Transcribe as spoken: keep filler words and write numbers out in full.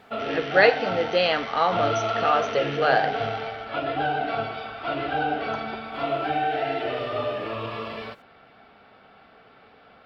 The breaking the dam almost caused a flood.